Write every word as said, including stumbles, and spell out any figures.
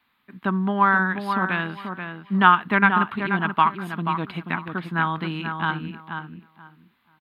the more, the more sort of, sort of not, they're not, not going to put you in a box when you go take that personality, personality um, um,